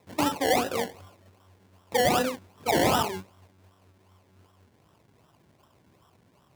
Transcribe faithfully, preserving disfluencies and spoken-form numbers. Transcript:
calculator, going, go on.